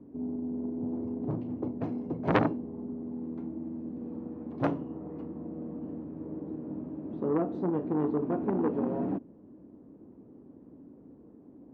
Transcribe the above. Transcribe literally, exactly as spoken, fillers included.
So that's the mechanism back in the door.